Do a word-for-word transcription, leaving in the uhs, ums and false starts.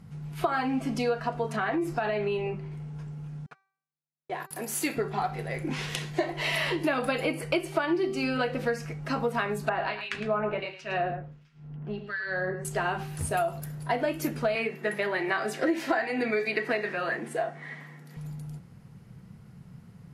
fun to do a couple times, but I mean, yeah, I'm super popular. No, but it's it's fun to do like the first couple times, but I mean, you want to get into deeper stuff, so I'd like to play the villain. That was really fun in the movie to play the villain, so